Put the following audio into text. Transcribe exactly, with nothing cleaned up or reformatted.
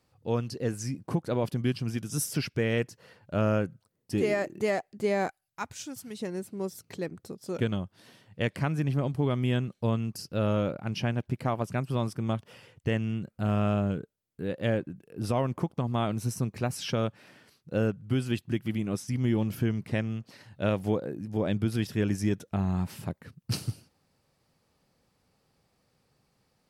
Und er sie- guckt aber auf dem Bildschirm und sieht, es ist zu spät. Äh, der, der, der Abschussmechanismus klemmt sozusagen. Genau. Er kann sie nicht mehr umprogrammieren und äh, anscheinend hat Picard auch was ganz Besonderes gemacht, denn äh, er, Soren guckt nochmal und es ist so ein klassischer äh, Bösewichtblick, wie wir ihn aus sieben Millionen Filmen kennen, äh, wo, wo ein Bösewicht realisiert, ah, fuck.